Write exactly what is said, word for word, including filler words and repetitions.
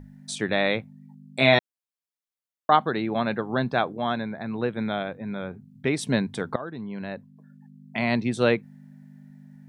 yesterday, and property wanted to rent out one and, and live in the in the basement or garden unit, and he's like,